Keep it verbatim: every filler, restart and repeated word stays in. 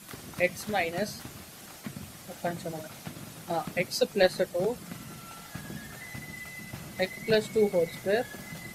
x minus uh, x plus two x plus two whole square